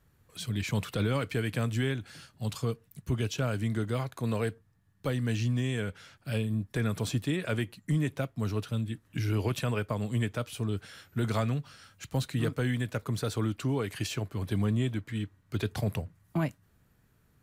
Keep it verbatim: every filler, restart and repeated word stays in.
sur les champs tout à l'heure, et puis avec un duel entre Pogačar et Vingegaard qu'on n'aurait pas imaginé euh, à une telle intensité, avec une étape, moi je retiendrai, je retiendrai pardon, une étape sur le, le Granon. Je pense qu'il n'y a mmh. pas eu une étape comme ça sur le Tour, et Christian peut en témoigner, depuis peut-être trente ans. Ouais.